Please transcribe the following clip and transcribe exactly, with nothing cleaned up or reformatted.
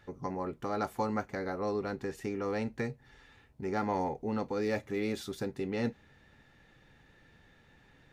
como todas las formas que agarró durante el siglo veinte, digamos, uno podía escribir sus sentimientos.